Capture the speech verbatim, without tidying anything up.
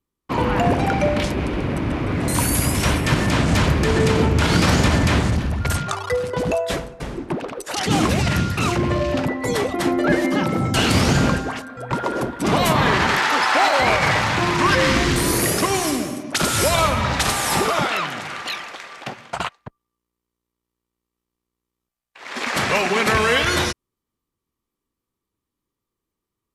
The winner is...